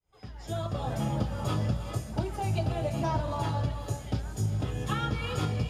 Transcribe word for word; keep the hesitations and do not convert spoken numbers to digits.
We take it through the catalog.